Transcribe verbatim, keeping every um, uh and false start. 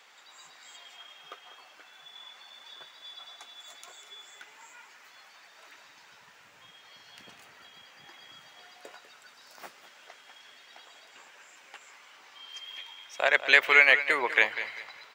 सारे playful and active बकरे हैं।